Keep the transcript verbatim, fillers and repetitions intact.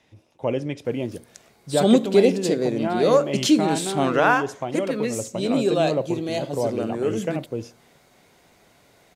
¿Cuál es mi experiencia? Somut gerekçe verin diyor. İki gün sonra hepimiz yeni yıla girmeye hazırlanıyoruz.